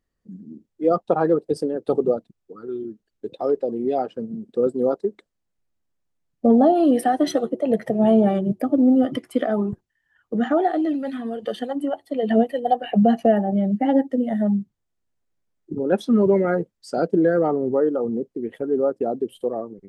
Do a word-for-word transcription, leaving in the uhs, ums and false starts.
ايه اكتر حاجة بتحس ان هي بتاخد وقتك، وهل بتحاولي تعمليها عشان توازني وقتك؟ والله ساعات الشبكات الاجتماعية يعني بتاخد مني وقت كتير قوي، وبحاول أقلل منها برضه عشان أدي وقت للهوايات اللي أنا بحبها فعلا، يعني في حاجات تانية أهم. ونفس الموضوع معايا، ساعات اللعب على الموبايل او النت بيخلي الوقت يعدي بسرعة،